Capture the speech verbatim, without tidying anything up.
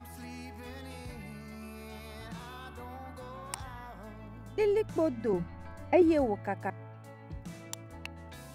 Lili Kpodo, eye wo kaka.